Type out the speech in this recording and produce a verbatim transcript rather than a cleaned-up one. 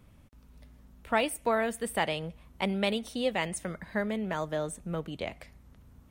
Price borrows the setting and many key events from Herman Melville's Moby Dick.